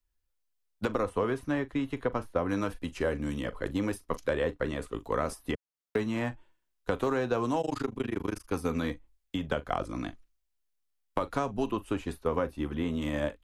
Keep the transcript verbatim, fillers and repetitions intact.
Добросовестная критика поставлена в печальную необходимость повторять по нескольку раз те положения, которые давно уже были высказаны и доказаны. Пока будут существовать явления